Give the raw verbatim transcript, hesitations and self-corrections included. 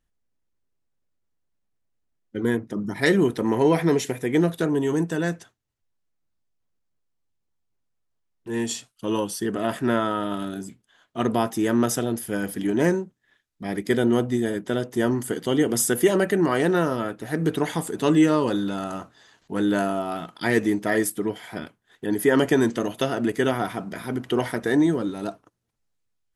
تمام، طب ده حلو. طب ما هو احنا مش محتاجين اكتر من يومين ثلاثة. ماشي خلاص، يبقى احنا اربع ايام مثلا في في اليونان، بعد كده نودي ثلاث ايام في ايطاليا. بس في اماكن معينة تحب تروحها في ايطاليا ولا ولا عادي انت عايز تروح؟ يعني في اماكن انت روحتها قبل كده حابب حابب تروحها تاني ولا لا؟